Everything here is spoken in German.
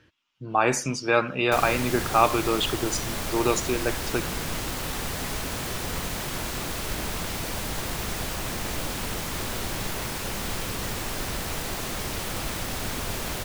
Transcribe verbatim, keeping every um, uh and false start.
Meistens werden eher einige Kabel durchgebissen, so dass die Elektrik